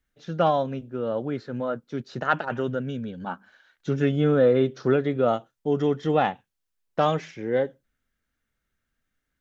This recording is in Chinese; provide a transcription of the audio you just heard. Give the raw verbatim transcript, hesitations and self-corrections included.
知道那个为什么就其他大洲的命名嘛？就是因为除了这个欧洲之外，当时